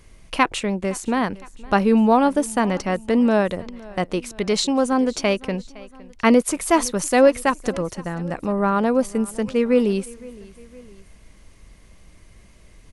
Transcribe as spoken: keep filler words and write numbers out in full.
capturing this man, by whom one of the Senate had been murdered, that the expedition was undertaken, and its success was so acceptable to them that Morano was instantly released.